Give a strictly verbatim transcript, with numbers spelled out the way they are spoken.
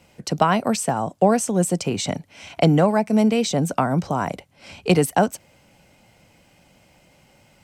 to buy or sell or a solicitation, and no recommendations are implied. It is outside